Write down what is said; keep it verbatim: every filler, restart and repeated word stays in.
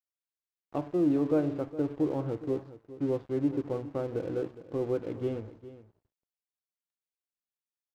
After the yoga instructor put on her clothes, she was ready to confront the alleged pervert again.